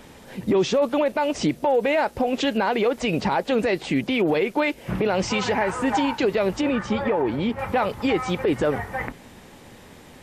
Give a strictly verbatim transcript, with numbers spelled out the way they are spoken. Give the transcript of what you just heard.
有时候更会当起报备啊，通知哪里有警察正在取缔违规，槟榔西施和司机就这样建立起友谊，让业绩倍增。